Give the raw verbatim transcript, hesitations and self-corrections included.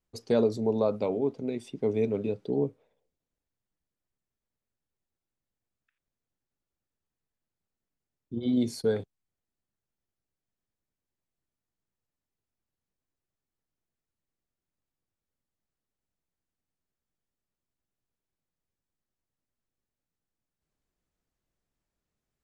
as telas uma do lado da outra, né? E fica vendo ali à toa. Isso, é.